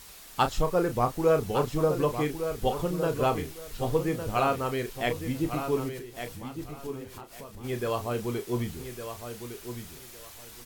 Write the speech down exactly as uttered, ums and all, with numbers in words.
আজ সকালে বাঁকুড়ার বড়জোড়া ব্লকের বখন্না গ্রামে সহদেব ধাড়া নামের এক বিজেপি কর্মীর এক বিজেপি কর্মীর হাত পা ভেঙে দেওয়া হয় বলে অভিযোগ দেওয়া হয় বলে অভিযোগ